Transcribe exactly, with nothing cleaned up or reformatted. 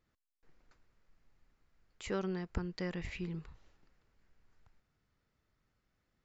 черная пантера фильм